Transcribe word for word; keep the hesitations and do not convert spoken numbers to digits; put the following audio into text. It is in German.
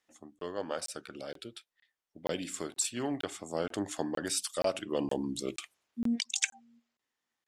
vom Bürgermeister geleitet, wobei die Vollziehung der Verwaltung vom Magistrat übernommen wird.